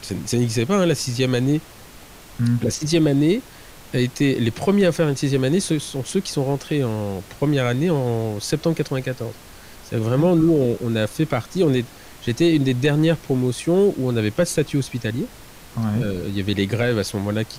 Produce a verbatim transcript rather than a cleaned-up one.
ça, ça n'existait pas, hein, la sixième année. Mmh. La sixième année a été... Les premiers à faire une sixième année, ce sont ceux qui sont rentrés en première année en septembre quatre-vingt-quatorze. C'est vraiment, nous, on, on a fait partie... On est, j'étais une des dernières promotions où on n'avait pas de statut hospitalier. Il ouais. euh, y avait les grèves à ce moment-là qui